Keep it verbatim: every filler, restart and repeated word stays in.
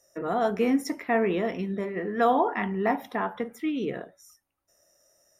however, against a career in the law and left after three years.